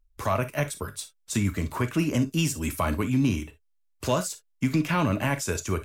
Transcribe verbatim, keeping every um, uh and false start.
product experts, so you can quickly and easily find what you need. Plus, you can count on access to a